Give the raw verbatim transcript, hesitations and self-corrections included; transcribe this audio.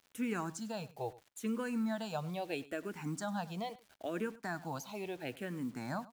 둘 여지가 있고 증거인멸의 염려가 있다고 단정하기는 어렵다고 사유를 밝혔는데요.